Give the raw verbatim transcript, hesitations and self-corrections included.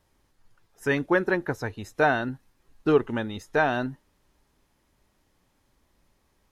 Se encuentra en Kazajistán, Turkmenistán.